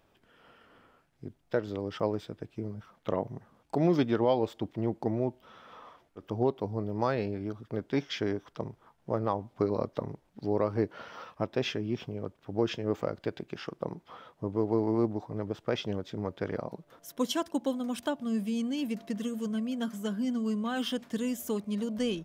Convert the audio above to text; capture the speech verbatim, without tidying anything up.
І теж залишалися такі в них травми. Кому відірвало ступню, кому того, того немає. І не тих, що їх там війна вбила, там вороги, а те, що їхні от побочні ефекти такі, що там вибухонебезпечні оці матеріали. З початку повномасштабної війни від підриву на мінах загинули майже три сотні людей.